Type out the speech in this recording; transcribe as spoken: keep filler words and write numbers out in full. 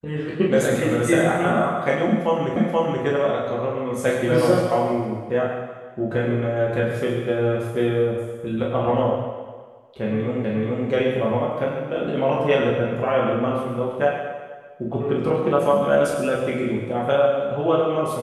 بس بس احنا كان يوم فضل كده بقى، قررنا نسجل انا بالظبط. واصحابي وبتاع. وكان كان في ال في في الاهرامات. كان يوم يوم جاي في الاهرامات، كان الامارات هي اللي كانت راعيه للماراثون ده وبتاع. وكنت بتروح كده، فاهم بقى الناس كلها بتجري وبتاع، فهو ده الماراثون.